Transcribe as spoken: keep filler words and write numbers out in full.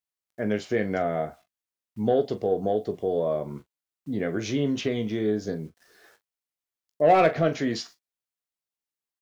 and there's been uh, multiple, multiple, um, you know, regime changes, and a lot of countries